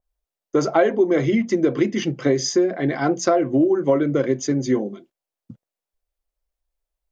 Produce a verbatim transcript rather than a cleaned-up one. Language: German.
Das Album erhielt in der britischen Presse eine Anzahl wohlwollender Rezensionen.